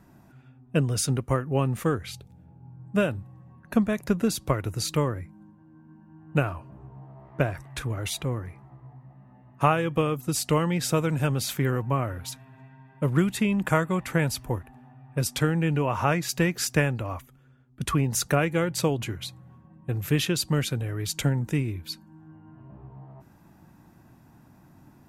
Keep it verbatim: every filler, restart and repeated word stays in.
and listen to part one first. Then, come back to this part of the story. Now, back to our story. High above the stormy southern hemisphere of Mars, a routine cargo transport has turned into a high-stakes standoff between Skyguard soldiers and vicious mercenaries turned thieves.